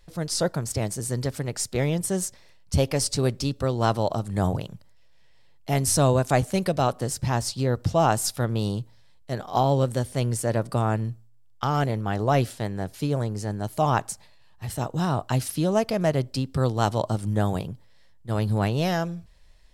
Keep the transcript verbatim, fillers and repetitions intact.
different circumstances and different experiences take us to a deeper level of knowing. And so if I think about this past year plus for me and all of the things that have gone on in my life and the feelings and the thoughts, I thought, wow, I feel like I'm at a deeper level of knowing, knowing who I am,